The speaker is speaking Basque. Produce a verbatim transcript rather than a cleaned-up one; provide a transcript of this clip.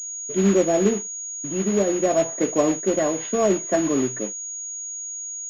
Egingo balu, dirua irabazteko aukera osoa izango luke.